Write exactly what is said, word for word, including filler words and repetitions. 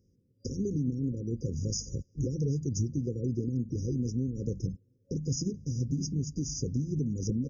पहले ईमान वालों का वस्फ है। याद रहे कि झूठी गवाही देना इंतहाई मजमून आदत है और कसीर अहदीस में उसकी शदीद मजम्मत